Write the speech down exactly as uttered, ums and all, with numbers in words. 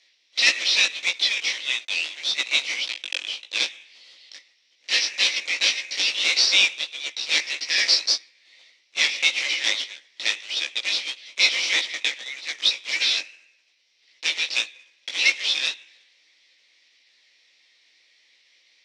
ten percent to be two trillion dollars in interest on that. That's, that would be, that would probably exceed what we would collect in taxes if interest rates were ten percent. But first of all, interest rates could never go to ten percent. Why not? They went to twenty percent.